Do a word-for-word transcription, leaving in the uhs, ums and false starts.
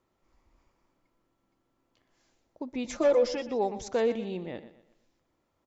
купить хороший дом в скайриме